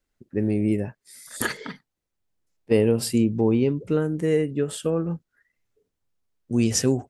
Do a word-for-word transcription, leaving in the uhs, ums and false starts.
de mi vida. Pero si voy en plan de yo solo, hubiese buscado